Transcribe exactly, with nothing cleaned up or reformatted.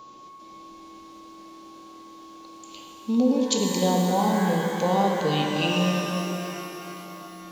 мультик для мамы папы и